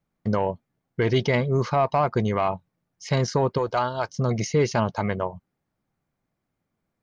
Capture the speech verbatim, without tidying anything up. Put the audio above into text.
のウェリゲンウーファーパークには戦争と弾圧の犠牲者のための